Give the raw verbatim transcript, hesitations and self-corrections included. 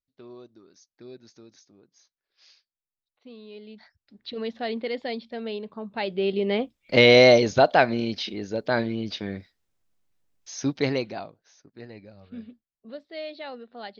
Todos, todos, todos, todos. Sim, ele tinha uma história interessante também, né, com o pai dele, né? É, exatamente, exatamente, velho. Super legal, super legal, velho. Você já ouviu falar de